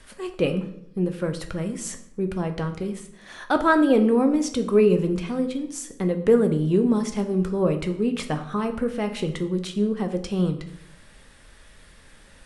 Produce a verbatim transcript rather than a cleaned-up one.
"Reflecting, in the first place," replied Dantes, "upon the enormous degree of intelligence and ability you must have employed to reach the high perfection to which you have attained."